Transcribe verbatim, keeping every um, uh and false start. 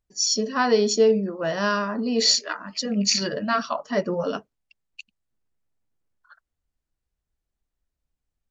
其他的一些语文啊、历史啊、政治，那好太多了。